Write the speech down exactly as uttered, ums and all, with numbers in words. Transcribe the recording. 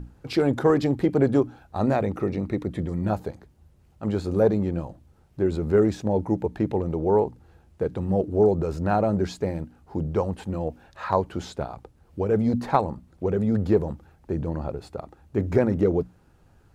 what you're encouraging people to do. I'm not encouraging people to do nothing. I'm just letting you know there's a very small group of people in the world that the world does not understand, who don't know how to stop. Whatever you tell them, whatever you give them, they don't know how to stop. They're going to get what